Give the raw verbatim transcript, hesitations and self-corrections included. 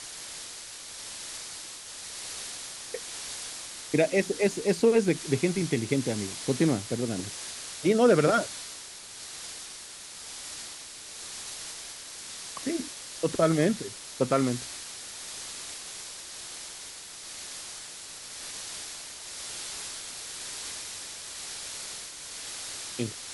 Mira, es, es- eso es de, de gente inteligente, amigo. Continúa, perdóname. Sí, no, de verdad. Sí, totalmente, totalmente. Sí.